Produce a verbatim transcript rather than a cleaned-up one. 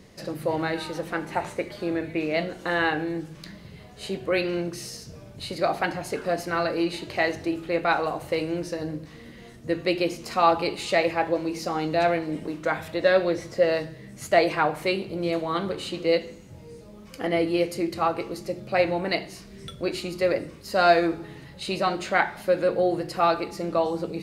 First and foremost, she's a fantastic human being. Um, she brings, she's got a fantastic personality. She cares deeply about a lot of things, and the biggest target Shay had when we signed her and we drafted her was to stay healthy in year one, which she did. And her year two target was to play more minutes, which she's doing. So she's on track for the, all the targets and goals that we've